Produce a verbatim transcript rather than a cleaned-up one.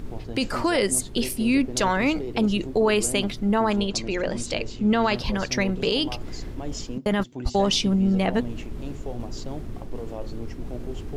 Because if you don't, and you always think, no, I need to be realistic, no, I cannot dream big, then of course you'll never